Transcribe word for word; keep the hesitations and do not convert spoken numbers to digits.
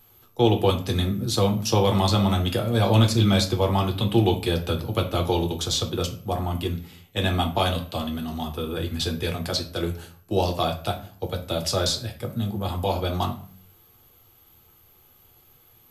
koulupointti, niin se on, se on varmaan semmoinen, mikä, ja onneksi ilmeisesti varmaan nyt on tullutkin, että opettajakoulutuksessa pitäisi varmaankin enemmän painottaa nimenomaan tätä ihmisen tiedon käsittelypuolta, että opettajat sais ehkä niin kuin vähän vahvemman